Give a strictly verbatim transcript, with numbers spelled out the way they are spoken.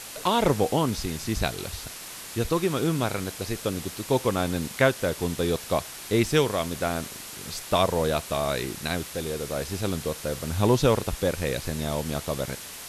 arvo on siinä sisällössä. Ja toki mä ymmärrän, että sitten on niinku kokonainen käyttäjäkunta, jotka ei seuraa mitään staroja tai näyttelijöitä tai sisällöntuottajia, vaan ne haluaa seurata perheenjäseniä ja omia kavereita.